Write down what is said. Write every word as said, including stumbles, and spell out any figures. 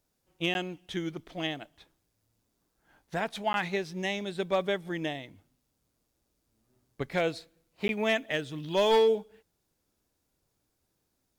into the planet. That's why His name is above every name. Because He went as low